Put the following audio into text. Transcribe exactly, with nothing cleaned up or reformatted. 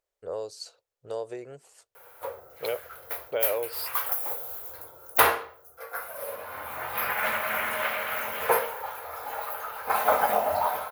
Aus Norwegen. Ja, äh, aus